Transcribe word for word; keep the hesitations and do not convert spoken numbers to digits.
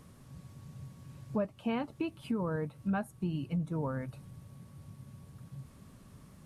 What can't be cured must be endured.